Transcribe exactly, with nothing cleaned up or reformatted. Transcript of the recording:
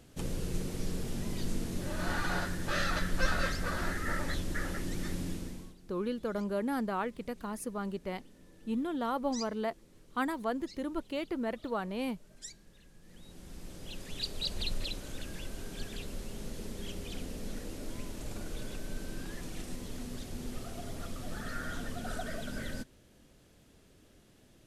தொழில் தொடங்கன்னு அந்த ஆள்கிட்ட காசு வாங்கிட்டேன். இன்னும் லாபம் வரல. ஆனா வந்து திரும்ப கேட்டு மிரட்டுவானே.